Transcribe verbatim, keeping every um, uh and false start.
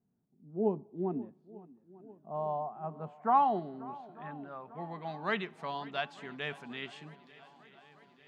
oneness. Uh, of the Strong's, and uh, where we're going to read it from, that's your definition.